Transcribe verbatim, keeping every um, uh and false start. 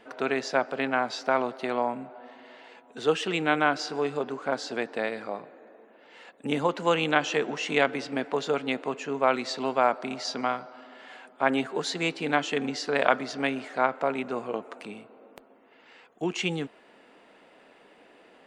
ktoré sa pre nás stalo telom, zošli na nás svojho Ducha Svätého. Nech otvorí naše uši, aby sme pozorne počúvali slová písma a nech osvieti naše mysle, aby sme ich chápali do hĺbky. Učiň